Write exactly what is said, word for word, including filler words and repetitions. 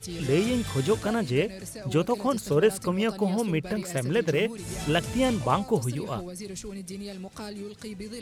ᱞᱟᱹᱭᱤᱧ ᱠᱷᱚᱡᱚᱜ ᱠᱟᱱᱟ ᱡᱮ ᱡᱚᱛᱚ ᱠᱷᱚᱱ ᱥᱚᱨᱮᱥ ᱠᱟᱹᱢᱤᱭᱟᱹ ᱠᱚᱦᱚᱸ ᱢᱤᱫᱴᱟᱝ ᱥᱮᱢᱞᱮᱫ ᱨᱮ ᱞᱟᱹᱠᱛᱤᱭᱟᱱ ᱵᱟᱝ ᱠᱚ ᱦᱩᱭᱩᱜᱼᱟ ᱾